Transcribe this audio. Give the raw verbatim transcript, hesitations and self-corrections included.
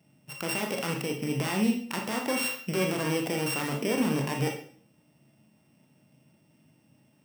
сказати анкетні дані, а також дозвіл, якому саме органу або